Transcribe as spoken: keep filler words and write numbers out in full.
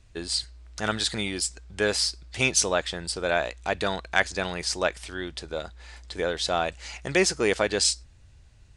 is, and I'm just going to use this paint selection so that I, I don't accidentally select through to the to the other side. And basically if I just